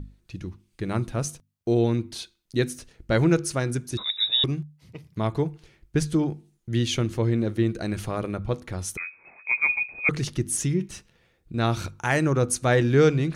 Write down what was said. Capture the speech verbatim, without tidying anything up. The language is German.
die du genannt hast. Und jetzt bei hundertzweiundsiebzig Minuten, Marco, bist du, wie ich schon vorhin erwähnt, ein erfahrener Podcaster. Wirklich gezielt nach ein oder zwei Learnings